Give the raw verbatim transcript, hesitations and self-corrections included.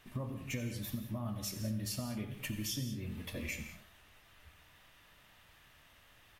Robert Joseph McManus then decided to rescind the invitation.